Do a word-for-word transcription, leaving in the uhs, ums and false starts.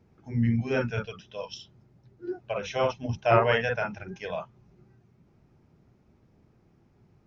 convinguda entre tots dos. Per això es mostrava ella tan tranquil·la.